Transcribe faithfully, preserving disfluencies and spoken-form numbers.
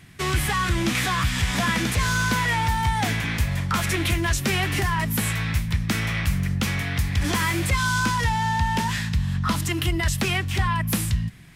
Randale auf dem Kinderspielplatz. Randale auf dem Kinderspielplatz.